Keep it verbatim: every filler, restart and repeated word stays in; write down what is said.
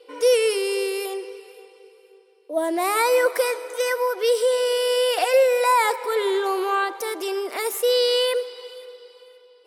الدين وما يكذب به إلا كل معتد أثيم